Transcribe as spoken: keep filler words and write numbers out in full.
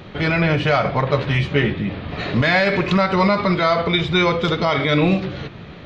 ਇਹਨਾਂ ਨੇ ਹੁਸ਼ਿਆਰਪੁਰ ਤਫਤੀਸ਼ ਭੇਜਤੀ। ਮੈਂ ਇਹ ਪੁੱਛਣਾ ਚਾਹੁੰਦਾ ਪੰਜਾਬ ਪੁਲਿਸ ਦੇ ਉੱਚ ਅਧਿਕਾਰੀਆਂ ਨੂੰ